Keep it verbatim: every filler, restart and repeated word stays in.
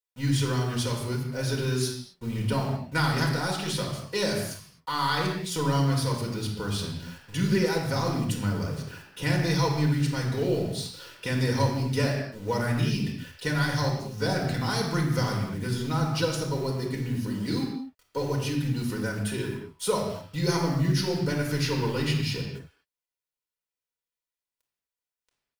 you surround yourself with as it is when you don't. Now, you have to ask yourself, if I surround myself with this person, do they add value to my life? Can they help me reach my goals? Can they help me get what I need? Can I help them? Can I bring value? Because it's not just about what they can do for you, but what you can do for them too. So, you have a mutual beneficial relationship.